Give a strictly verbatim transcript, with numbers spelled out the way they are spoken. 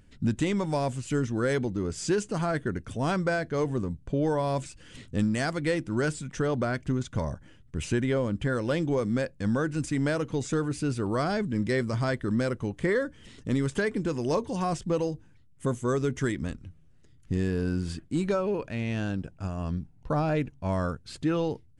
The team of officers were able to assist the hiker to climb back over the pour-offs and navigate the rest of the trail back to his car. Presidio and Terralingua me- Emergency Medical Services arrived and gave the hiker medical care, and he was taken to the local hospital for further treatment. His ego and um, pride are still